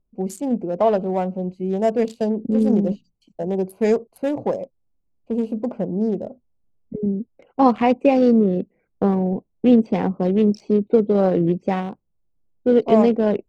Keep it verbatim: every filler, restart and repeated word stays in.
不幸得到了这万分之一，那对身就是你的身体的那个摧摧毁，就是是不可逆的。嗯，哦，还建议你，嗯，孕前和孕期做做瑜伽，就是哦。那个